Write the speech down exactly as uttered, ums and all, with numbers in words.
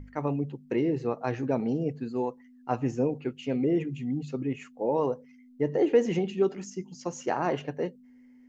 ficava muito preso a julgamentos ou a visão que eu tinha mesmo de mim sobre a escola, e até às vezes gente de outros ciclos sociais, que até